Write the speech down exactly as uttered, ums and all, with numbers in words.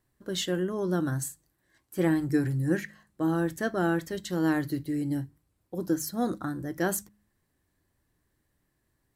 başarılı olamaz. Tren görünür, bağırta bağırta çalar düdüğünü. O da son anda gaz